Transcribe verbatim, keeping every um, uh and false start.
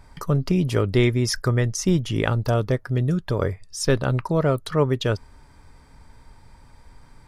Kontiĝo devis komenciĝi antaŭ dek minutoj, sed ankoraŭ troviĝas